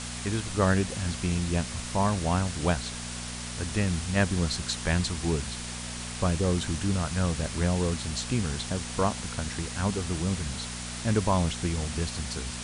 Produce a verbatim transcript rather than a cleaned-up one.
It is regarded as being yet a far wild west, a dim, nebulous expanse of woods, by those who do not know that railroads and steamers have brought the country out of the wilderness and abolished the old distances.